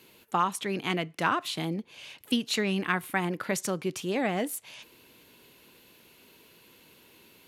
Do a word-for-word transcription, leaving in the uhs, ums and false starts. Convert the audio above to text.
Fostering and Adoption, featuring our friend Crystal Gutierrez.